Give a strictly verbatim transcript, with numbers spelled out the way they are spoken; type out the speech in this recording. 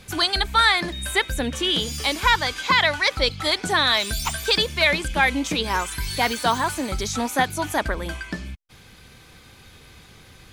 swinging a fun, sip some tea, and have a cat-terrific good time. Kitty Fairy's Garden Treehouse. Gabby's Dollhouse and additional sets sold separately.